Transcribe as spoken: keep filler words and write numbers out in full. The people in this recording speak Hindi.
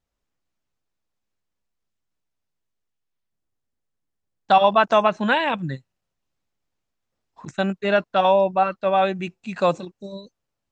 तौबा तौबा सुना है आपने? हुसन तेरा तौबा तौबा, अभी विक्की कौशल को